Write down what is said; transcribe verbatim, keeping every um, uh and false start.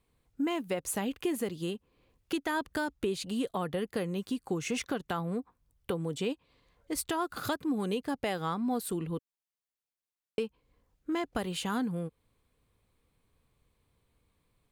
میں web site کے ذریعے کتاب کا پیشگی آرڈر کرنے کی کوشش کرتا ہوں تو مجھے اسٹاک ختم ہونے کا پیغام موصول ہوتا ہے۔ میں پریشان ہوں۔